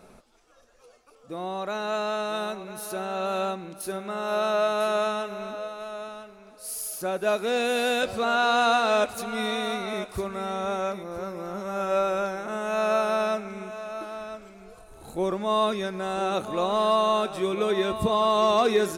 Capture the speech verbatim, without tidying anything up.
دارن سمت من صدقه پرت میکنن، خرمای نخلا جلوی پای